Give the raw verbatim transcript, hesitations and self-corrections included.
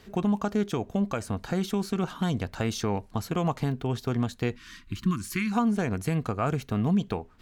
子ども家庭庁、今回その対象する範囲や対象、まあ、それをまあ検討しておりまして、ひとまず性犯罪の前科がある人のみと